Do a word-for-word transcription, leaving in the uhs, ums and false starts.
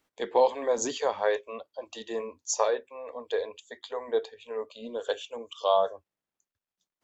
Wir brauchen mehr Sicherheiten, die den Zeiten und der Entwicklung der Technologien Rechnung tragen.